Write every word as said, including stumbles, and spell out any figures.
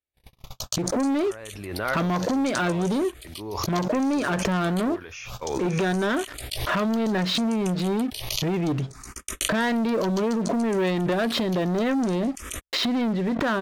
Kikumi, amakumi abiri, makumi atanu, igana hamwe na shilingi bibiri. Kandi omuri rukumi rwenda cyenda n'emwe shilingi bitanu